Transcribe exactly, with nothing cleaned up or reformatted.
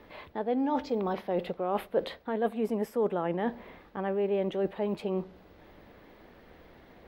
Now they're not in my photograph, but I love using a sword liner and I really enjoy painting